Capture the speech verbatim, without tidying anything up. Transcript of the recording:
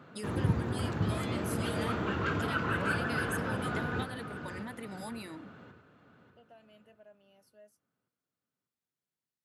Yo creo que los hombres no, di- no dimensionan que la mujer tiene que verse bonita cuando le propone matrimonio. Totalmente, para mí eso es